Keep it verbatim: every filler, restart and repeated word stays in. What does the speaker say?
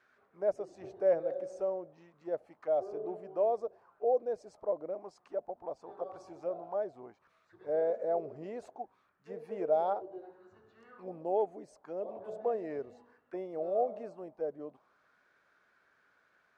nessa cisterna que são de, de eficácia duvidosa ou nesses programas que a população está precisando mais hoje. É, é um risco de virar um novo escândalo dos banheiros. Tem O N Gs no interior do